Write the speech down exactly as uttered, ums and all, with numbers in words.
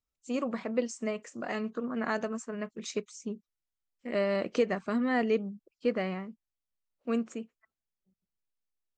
كتير، وبحب السناكس بقى، يعني طول ما انا قاعده مثلا ناكل شيبسي، آه كده فاهمه، لب كده يعني. وانتي؟